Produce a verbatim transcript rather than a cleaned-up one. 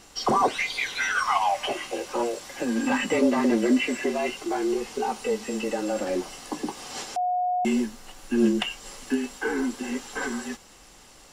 Sag denn deine Wünsche, vielleicht beim nächsten Update sind die dann da drin.